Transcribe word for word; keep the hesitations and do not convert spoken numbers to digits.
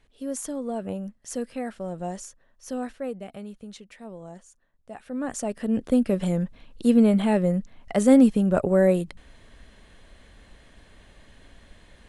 He was so loving, so careful of us, so afraid that anything should trouble us, that for months I couldn't think of him, even in heaven, as anything but worried.